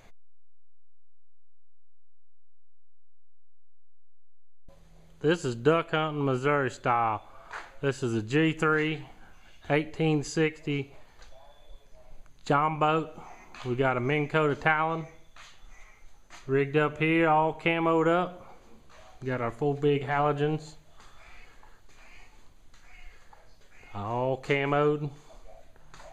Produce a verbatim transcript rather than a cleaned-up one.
This is duck hunting Missouri style. This is a G three eighteen sixty John boat. We got a Minn Kota Talon rigged up here, all camoed up. We got our full big halogens, all camoed.